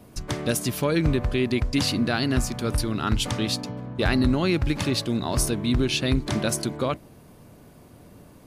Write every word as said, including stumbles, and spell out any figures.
dass die folgende Predigt dich in deiner Situation anspricht, dir eine neue Blickrichtung aus der Bibel schenkt und dass du Gott